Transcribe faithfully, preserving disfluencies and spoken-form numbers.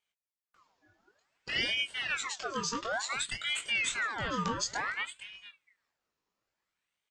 Los estudios de los